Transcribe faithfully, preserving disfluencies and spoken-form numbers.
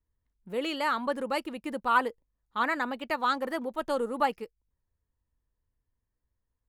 வெளில ஐம்பது ரூபாய்க்கு விக்குது பாலு, ஆனா நம்மகிட்ட வாங்குறது முப்பத்தி ஒன்று ரூபாய்க்கு.